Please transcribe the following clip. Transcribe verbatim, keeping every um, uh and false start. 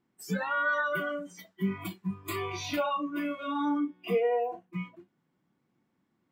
Sure we don't care.